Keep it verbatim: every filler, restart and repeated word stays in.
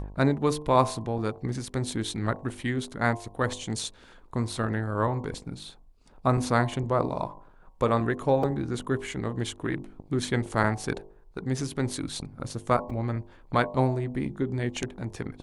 and it was possible that Missus Bensusan might refuse to answer questions concerning her own business, unsanctioned by law, but on recalling the description of Miss Gribb, Lucien fancied that Missus Bensusan, as a fat woman, might only be good-natured and timid.